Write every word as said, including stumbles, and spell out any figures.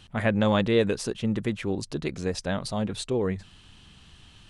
I had no idea that such individuals did exist outside of stories.